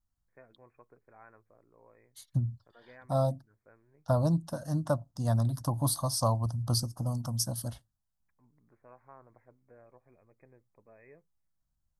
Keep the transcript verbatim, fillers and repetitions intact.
فيها اجمل شاطئ في العالم، فاللي هو ايه، انا جاي اعمل آه سينا، فاهمني. طب انت انت بت- يعني ليك طقوس خاصة او بتتبسط كده وانت مسافر؟ بصراحة انا بحب اروح الاماكن الطبيعية،